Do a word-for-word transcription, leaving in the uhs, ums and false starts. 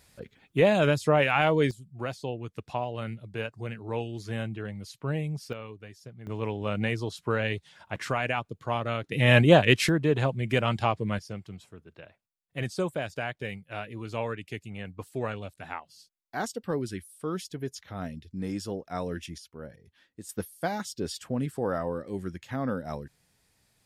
Like, yeah, that's right. I always wrestle with the pollen a bit when it rolls in during the spring. So they sent me the little uh, nasal spray. I tried out the product, and yeah, it sure did help me get on top of my symptoms for the day. And it's so fast acting, uh, it was already kicking in before I left the house. Astepro is a first-of-its-kind nasal allergy spray. It's the fastest twenty-four hour over-the-counter allergy.